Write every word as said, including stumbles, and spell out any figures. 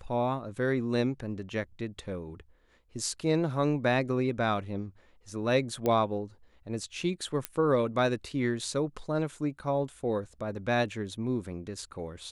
paw a very limp and dejected toad. His skin hung baggily about him, his legs wobbled, and his cheeks were furrowed by the tears so plentifully called forth by the badger's moving discourse.